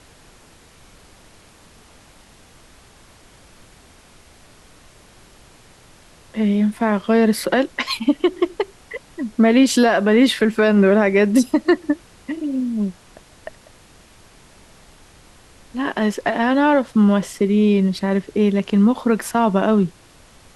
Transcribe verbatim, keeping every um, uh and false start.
إيه، ينفع اغير السؤال؟ ماليش، لا ماليش في الفن والحاجات دي. لا أس- انا اعرف ممثلين مش عارف ايه، لكن مخرج صعب قوي.